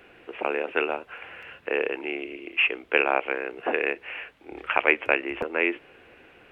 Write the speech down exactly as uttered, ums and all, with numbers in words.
zalea zela, e, ni xenpelarren e, jarraitzaile izan naiz,